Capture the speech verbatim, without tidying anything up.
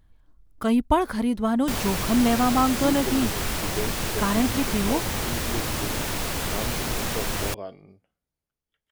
કંઈ પણ ખરીદવાનું જોખમ લેવા માંગતો નથી કારણ કે તેઓ